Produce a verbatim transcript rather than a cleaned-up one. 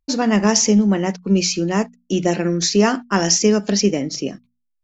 es va negar a ser nomenat comissionat i de renunciar a la seva presidència.